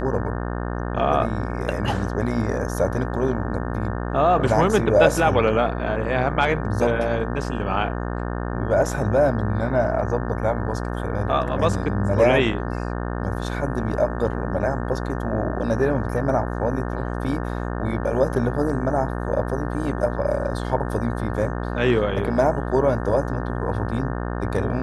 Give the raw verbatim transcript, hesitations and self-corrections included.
كوره برضه. بالنسبه اه لي يعني بالنسبه لي الساعتين الكوره دول جامدين. اه مش مهم وبالعكس انت بيبقى بتعرف تلعب ولا اسهل. لا، يعني هي اهم حاجه انت بالظبط. الناس اللي معاك. بيبقى اسهل بقى من ان انا اظبط لعب باسكت، خلي بالك اه كمان باسكت الملاعب. قليل. مفيش حد بيأجر ملاعب باسكت و- ونادرا ما بتلاقي ملعب فاضي تروح فيه، ويبقى الوقت اللي فاضي الملعب ف- فاضي فيه يبقى ف- صحابك فاضيين فيه، فاهم. ايوه لكن ايوه. ملعب الكورة انت وقت ما انتوا بتبقوا فاضيين تتكلموا